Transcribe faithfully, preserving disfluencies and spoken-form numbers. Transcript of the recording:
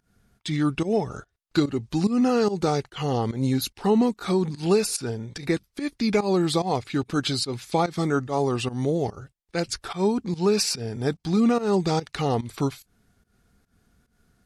to your door. Go to Blue Nile dot com and use promo code LISTEN to get fifty dollars off your purchase of five hundred dollars or more. That's code LISTEN at Blue Nile dot com for